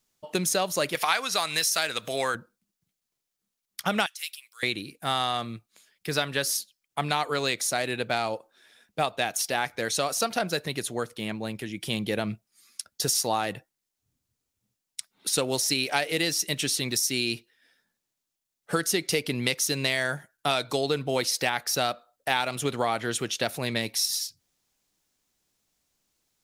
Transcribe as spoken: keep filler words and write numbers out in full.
themselves. Like if I was on this side of the board, I'm not taking Brady um, because I'm just I'm not really excited about about that stack there. So sometimes I think it's worth gambling because you can get them to slide. So we'll see. I, it is interesting to see Herzig taking Mixon there. Uh, Golden Boy stacks up Adams with Rodgers, which definitely makes